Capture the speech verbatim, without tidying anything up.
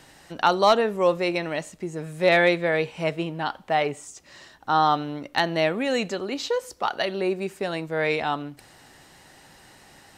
A lot of raw vegan recipes are very, very heavy nut based, um, and they're really delicious, but they leave you feeling very um,